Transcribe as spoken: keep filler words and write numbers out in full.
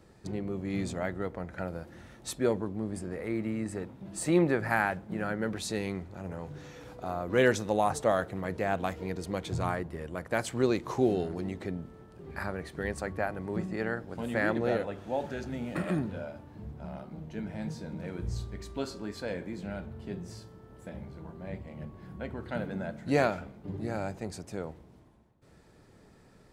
Disney movies, or I grew up on kind of the Spielberg movies of the eighties. It seemed to have had, you know, I remember seeing, I don't know, uh, Raiders of the Lost Ark and my dad liking it as much as I did. Like, that's really cool when you can have an experience like that in a movie theater with when a family. You read about it, like Walt Disney and uh, um, Jim Henson, they would explicitly say, these are not kids' things that we're making. And I think we're kind of in that tradition. Yeah, yeah, I think so too.